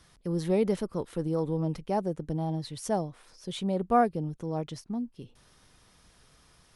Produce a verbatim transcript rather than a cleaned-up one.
It was very difficult for the old woman to gather the bananas herself, so she made a bargain with the largest monkey.